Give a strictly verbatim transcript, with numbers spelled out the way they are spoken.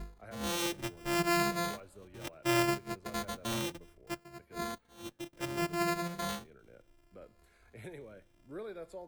I have to otherwise they'll yell at me because I've had that happen before because everyone's on the internet. But anyway, really that's all